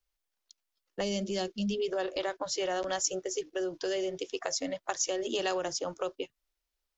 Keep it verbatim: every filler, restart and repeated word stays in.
La identidad individual era considerada una síntesis producto de identificaciones parciales y elaboración propia.